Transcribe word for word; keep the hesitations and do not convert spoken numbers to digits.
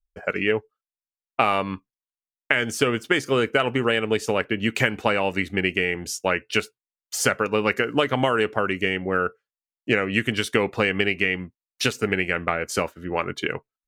ahead of you. Um, and so it's basically like that'll be randomly selected. You can play all of these mini games like just separately, like a like a Mario Party game where, you know, you can just go play a mini game, just the mini game by itself if you wanted to.